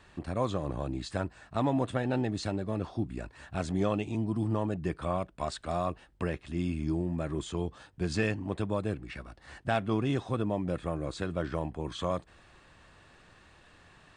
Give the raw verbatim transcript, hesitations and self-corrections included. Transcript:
تراز آنها نیستند، اما مطمئنا نویسندگان خوبی هستند. از میان این گروه نام دکارت، پاسکال، برکلی، هیوم و روسو به ذهن متبادر می شود. در دوره خودمان برتراند راسل و ژان پل سارتر